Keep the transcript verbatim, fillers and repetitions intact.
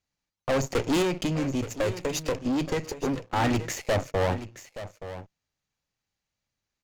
Aus der Ehe gingen die zwei Töchter Edith und Alix hervor.